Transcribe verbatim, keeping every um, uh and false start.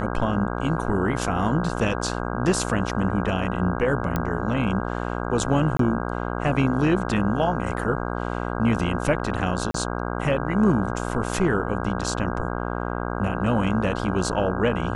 Upon inquiry found that this Frenchman who died in Bearbinder Lane was one who, having lived in Longacre, near the infected houses, had removed for fear of the distemper, not knowing that he was already